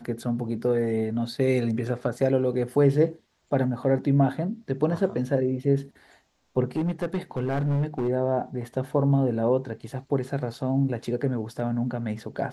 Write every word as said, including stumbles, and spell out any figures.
que son un poquito de, no sé, limpieza facial o lo que fuese, para mejorar tu imagen, te pones a Ajá. pensar y dices, ¿por qué mi etapa escolar no me cuidaba de esta forma o de la otra? Quizás por esa razón la chica que me gustaba nunca me hizo caso.